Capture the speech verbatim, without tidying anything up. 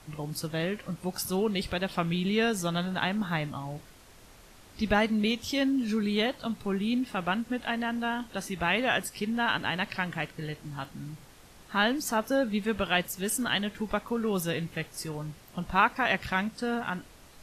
Rom zur Welt und wuchs so nicht bei der Familie, sondern in einem Heim auf. Die beiden Mädchen Juliette und Pauline verband miteinander, dass sie beide als Kinder an einer Krankheit gelitten hatten. Holmes hatte, wie wir bereits wissen, eine Tuberkulose-Infektion und Parker erkrankte an